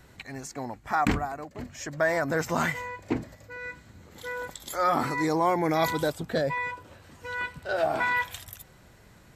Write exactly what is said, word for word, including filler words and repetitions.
and it's gonna pop right open. Shabam, there's like, uh, the alarm went off, but that's okay. Uh,